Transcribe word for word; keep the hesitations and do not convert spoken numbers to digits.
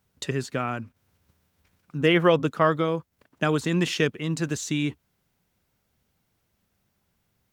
to his God. They hurled the cargo that was in the ship into the sea,